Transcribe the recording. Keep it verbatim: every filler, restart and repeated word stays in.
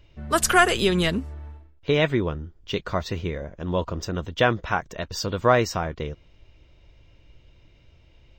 Let's credit union. Hey everyone, Jake Carter here, and welcome to another jam-packed episode of Rise Higher Daily.